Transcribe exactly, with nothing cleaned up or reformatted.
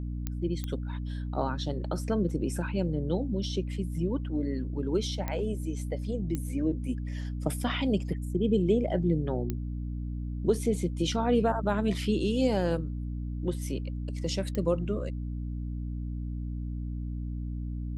تغسلي الصبح، آه، عشان أصلًا بتبقي صاحية من النوم وشِّك فيه زيوت وال والوش عايز يستفيد بالزيوت دي، فالصح إنِّك تغسليه بالليل قبل النوم. بُصّي يا ستي، شعري بقى باعمل فيه إيه، بُصّي اكتشفت برضه